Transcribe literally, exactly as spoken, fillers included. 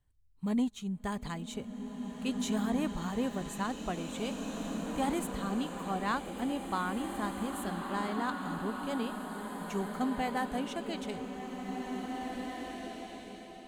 મને ચિંતા થાય છે કે જ્યારે ભારે વરસાદ પડે છે ત્યારે સ્થાનિક ખોરાક અને પાણી સાથે સંકળાયેલા આરોગ્યને જોખમ પેદા થઈ શકે છે.